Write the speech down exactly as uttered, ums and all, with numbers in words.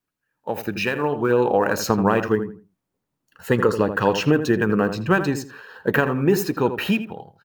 of the general will, or as some right-wing thinkers like Carl Schmitt did in the nineteen twenties, a kind of mystical people